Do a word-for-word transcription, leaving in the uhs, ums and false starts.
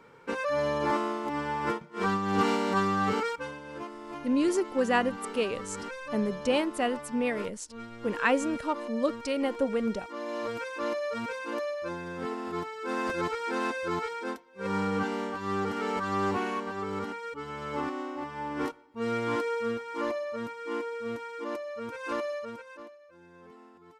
The music was at its gayest, and the dance at its merriest, when Eisenkopf looked in at the window.